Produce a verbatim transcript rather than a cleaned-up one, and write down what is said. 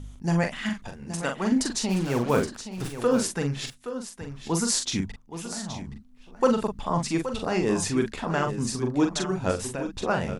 Now it happened that when Titania awoke, the first thing she first thing was a stupid was a stupid one of a party of players who had come out into the wood to rehearse their play.